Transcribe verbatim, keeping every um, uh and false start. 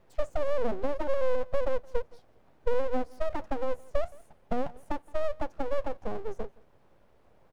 Tu salue le gouvernement identique numéro cent quatre-vingt-six et sept cent quatre-vingt-quatorze.